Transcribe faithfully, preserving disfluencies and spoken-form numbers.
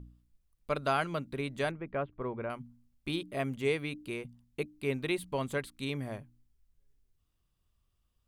ਪ੍ਰਧਾਨ ਮੰਤਰੀ ਜਨ ਵਿਕਾਸ ਪ੍ਰੋਗਰਾਮ ਪੀ ਐੱਮ ਜੇ ਵੀ ਕੇ ਇੱਕ ਕੇਂਦਰੀ ਸਪਾਂਸਰਡ ਸਕੀਮ ਹੈ।